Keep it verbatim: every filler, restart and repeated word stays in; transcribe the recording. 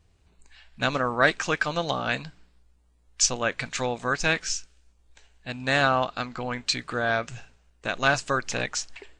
Now I'm going to right click on the line, select Control Vertex, and now I'm going to grab that last vertex